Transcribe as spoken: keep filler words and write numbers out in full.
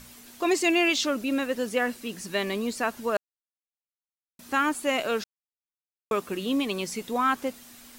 Komisioneri i shërbimeve të zjarr fiksve në New South Wales tha se është për krijimin e një situate